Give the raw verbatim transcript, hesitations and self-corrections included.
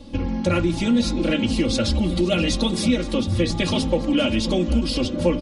Tradiciones religiosas, culturales, conciertos, festejos populares, concursos, folclore.